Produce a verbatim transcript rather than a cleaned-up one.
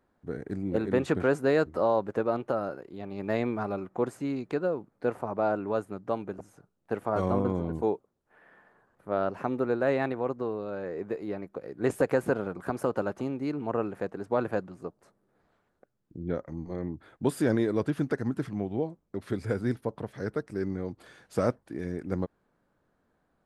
البنش بريس ديت اه بتبقى انت يعني نايم على الكرسي كده، وبترفع بقى الوزن الدمبلز، ترفع الدمبلز اه. لفوق. فالحمد لله يعني برضو آه، إد- يعني ك- لسه كاسر ال خمسة وثلاثين دي المرة اللي فاتت، الأسبوع اللي فات بالظبط. لا ما- بص يعني لطيف انت كملت في الموضوع في هذه الفقره في حياتك، لانه ساعات آه، لما